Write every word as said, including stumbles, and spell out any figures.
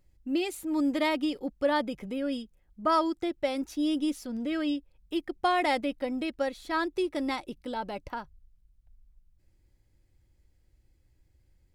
में समुंदरै गी उप्परा दिखदे होई, ब्हाऊ ते पैंछियें गी सुनदे होई इक प्हाड़ै दे कंढे पर शांति कन्नै इक्कला बैठा।